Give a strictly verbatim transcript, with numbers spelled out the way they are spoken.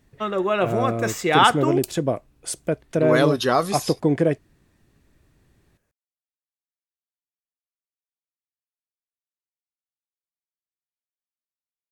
agora vão até Seattle. Jsme byli třeba s Petrem a to konkrétně.